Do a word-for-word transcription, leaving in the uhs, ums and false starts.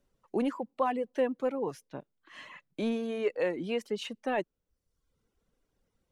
у них упали темпы роста. И если считать